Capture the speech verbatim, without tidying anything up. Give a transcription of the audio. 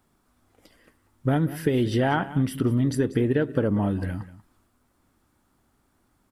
Van fer ja instruments de pedra per a moldre.